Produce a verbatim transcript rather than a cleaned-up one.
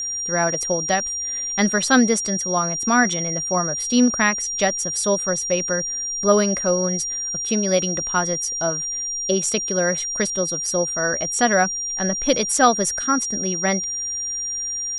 throughout its whole depth, and for some distance along its margin in the form of steam cracks, jets of sulfurous vapor, blowing cones, accumulating deposits of acicular crystals of sulfur, et cetera, and the pit itself is constantly rent